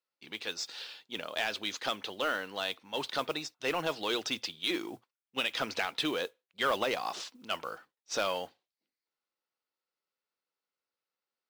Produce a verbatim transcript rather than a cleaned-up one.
because, you know, as we've come to learn, like most companies, they don't have loyalty to you. When it comes down to it, you're a layoff number. So